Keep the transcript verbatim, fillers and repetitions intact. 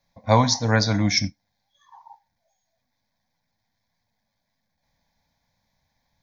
Oppose the resolution.